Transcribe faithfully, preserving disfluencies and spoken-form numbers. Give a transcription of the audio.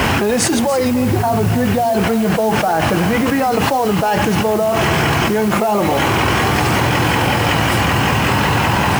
And this is why you need to have a good guy to bring your boat back, because if you can be on the phone and back this boat up, you're incredible.